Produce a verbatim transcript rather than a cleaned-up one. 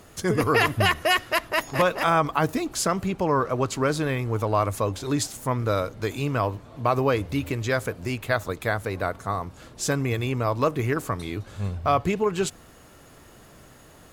in the room. But um, I think some people are, what's resonating with a lot of folks, at least from the, the email, by the way, Deacon Jeff at the catholic cafe dot com. Send me an email. I'd love to hear from you. Mm-hmm. Uh, people are just